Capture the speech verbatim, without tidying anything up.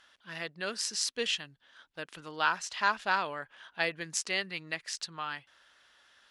I had no suspicion that for the last half hour I had been standing next to my